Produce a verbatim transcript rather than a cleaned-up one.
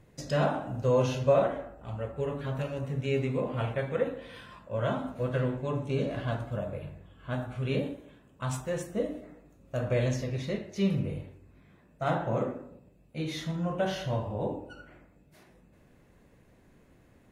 টা দশ বার আমরা পুরো খাতার মধ্যে দিয়ে দিব হালকা করে। ওরা ওটার উপর দিয়ে হাত ঘোরাবে, হাত ঘুরিয়ে আস্তে আস্তে তার ব্যালেন্সটাকে সে চিনবে। তারপর এই শূন্যটা সহ